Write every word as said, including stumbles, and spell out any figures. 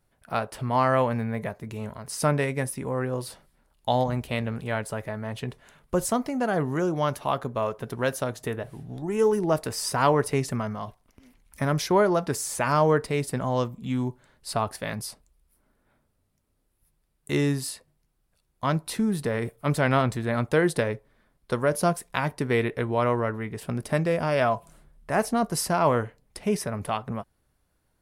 uh, tomorrow, and then they got the game on Sunday against the Orioles, all in Camden Yards, like I mentioned. But something that I really want to talk about that the Red Sox did that really left a sour taste in my mouth, and I'm sure it left a sour taste in all of you Sox fans, is on Tuesday, I'm sorry, not on Tuesday, on Thursday, the Red Sox activated Eduardo Rodriguez from the ten-day I L. That's not the sour taste that I'm talking about.